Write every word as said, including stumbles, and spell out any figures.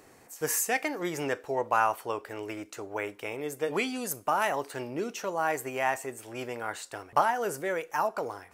The second reason that poor bile flow can lead to weight gain is that we use bile to neutralize the acids leaving our stomach. Bile is very alkaline,